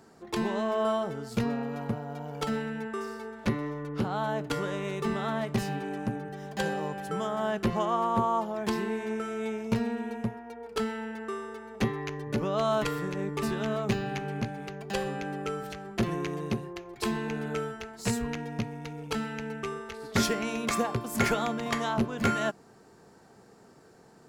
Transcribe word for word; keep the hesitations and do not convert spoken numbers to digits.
Was right. I played my team, helped my party, but victory proved bittersweet. The change that was coming, I would never